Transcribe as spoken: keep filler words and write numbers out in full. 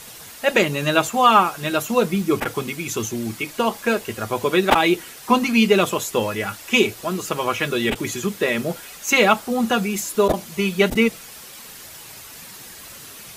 Ebbene, nella sua, nella sua video che ha condiviso su TikTok, che tra poco vedrai, condivide la sua storia, che quando stava facendo gli acquisti su Temu si è appunto visto degli addetti